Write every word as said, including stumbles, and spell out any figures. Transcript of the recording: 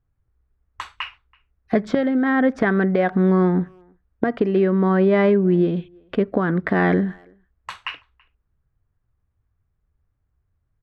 Acholi maro camo dek ngo ma kiliyo moo oya i wiye ki kwon kal.